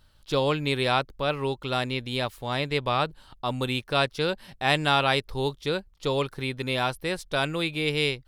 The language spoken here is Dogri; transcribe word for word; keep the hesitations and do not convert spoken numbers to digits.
चौल निर्यात पर रोक लाने दियें अफवाहें दे बाद अमरीका च ऐन्नआरआई थोक च चौल खरीदने आस्तै सटन्न होई गे हे।